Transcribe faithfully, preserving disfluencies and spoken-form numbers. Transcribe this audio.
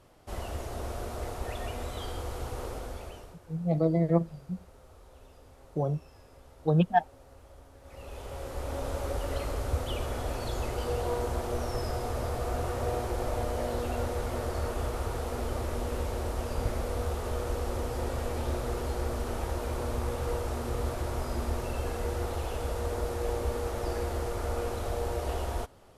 Nhà bolero. Ủa, ủa nhưng mà